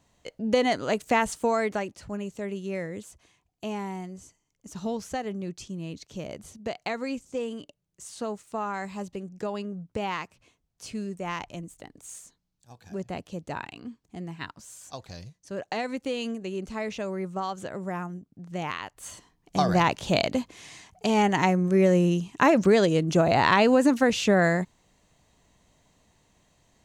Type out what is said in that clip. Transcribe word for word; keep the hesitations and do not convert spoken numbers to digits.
then it like fast forward like twenty, thirty years, and it's a whole set of new teenage kids. But everything so far has been going back to that instance. Okay. With that kid dying in the house. Okay. So everything, the entire show revolves around that and right. that kid. And I'm really, I really enjoy it. I wasn't for sure.